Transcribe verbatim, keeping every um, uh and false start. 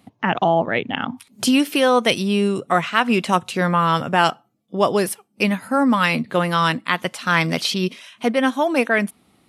at all right now. Do you feel that you, or have you talked to your mom about what was in her mind going on at the time, that she had been a homemaker and